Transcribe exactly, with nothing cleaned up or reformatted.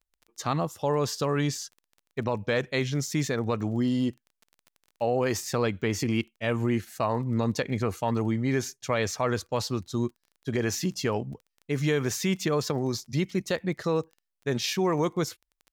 a ton of horror stories about bad agencies, and what we always tell like basically every found non-technical founder we meet is try as hard as possible to to get a C T O. If you have a C T O, someone who's deeply technical, then sure, work with